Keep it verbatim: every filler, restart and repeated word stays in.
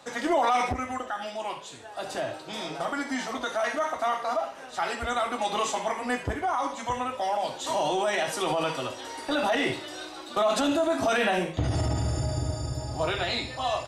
ଦେଖିବି ଅଲାରପୁରରେ ବି ଗୋଟେ କାମ ମୋର ଅଛି। ଆଚ୍ଛା ଭାବିଲି ଦି ଜଣ ଦେଖା ହେଇଯିବା କଥାବାର୍ତ୍ତା ହେବା ଶାଳୀ ପିଲାର ଆଉ ଗୋଟେ ମଧୁର ସମ୍ପର୍କ ନେଇ ଫେରିବା ଆଉ ଜୀବନରେ କଣ ଅଛି। ହଉ ଭାଇ ଆସିଲ ଭଲ କଲ। ହେଲେ ଭାଇ ରଜନ୍ତ ଏବେ ଘରେ ନାହିଁ। ଘରେ ନାହିଁ